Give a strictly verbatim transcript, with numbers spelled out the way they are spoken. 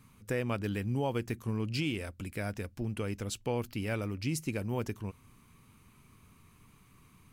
Il tema delle nuove tecnologie applicate appunto ai trasporti e alla logistica, nuove tecnologie